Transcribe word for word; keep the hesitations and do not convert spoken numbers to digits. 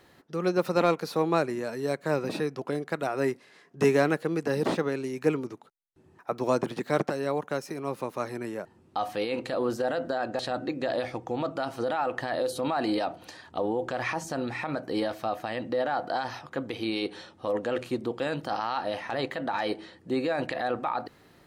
Dowladda Federaalka Soomaaliya ayaa ka hadashay duqeyn ka dhacday deegaano ka mid ah Hirshabelle iyo Galmudug. Cabduqaadir Jakarta ayaa warkaasi inoo faahfaahinaya. Afayeenka wasaaradda gaashaandhigga ee xukuumadda federaalka ee Soomaaliya Abuukar Xasan Maxamed ayaa faahfaahin dheeraad ah ka bixiyay howlgalkii duqeynta ah ee xalay ka dhacay deegaanka Eelbacad